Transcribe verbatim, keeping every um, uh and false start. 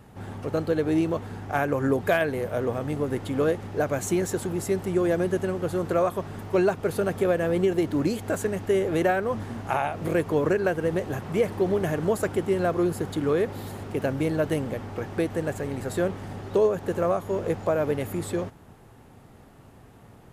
Por tanto, le pedimos a los locales, a los amigos de Chiloé, la paciencia suficiente y obviamente tenemos que hacer un trabajo con las personas que van a venir de turistas en este verano a recorrer las diez comunas hermosas que tiene la provincia de Chiloé, que también la tengan, respeten la señalización. Todo este trabajo es para beneficio